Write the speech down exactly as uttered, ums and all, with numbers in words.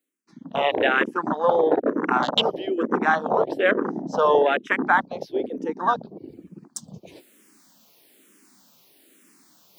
And uh, I filmed a little uh, interview with the guy who works there. So uh, check back next week and take a look.